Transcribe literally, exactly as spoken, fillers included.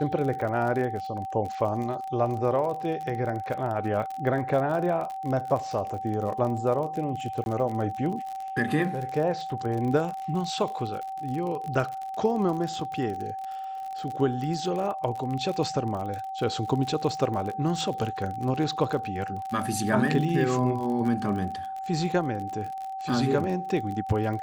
Sempre le Canarie, che sono un po' un fan, Lanzarote e Gran Canaria. Gran Canaria m'è passata, ti dirò. Lanzarote non ci tornerò mai più. Perché? Perché è stupenda. Non so cos'è. Io, da come ho messo piede su quell'isola, ho cominciato a star male. Cioè, sono cominciato a star male. Non so perché, non riesco a capirlo. Ma fisicamente Anche lì, o mentalmente? Fisicamente. Fisicamente, ah, sì. Quindi puoi anche